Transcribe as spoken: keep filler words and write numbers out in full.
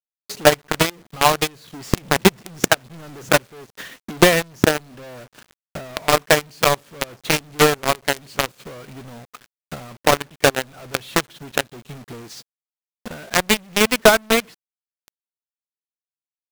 like today, nowadays we see many things happening on the surface, events and uh, uh, all kinds of uh, changes, all kinds of, uh, you know, uh, political and other shifts which are taking place. Uh, and we really can't make